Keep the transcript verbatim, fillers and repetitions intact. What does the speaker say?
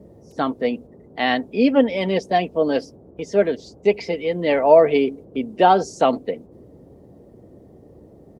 something, and even in his thankfulness, he sort of sticks it in there, or he, he does something.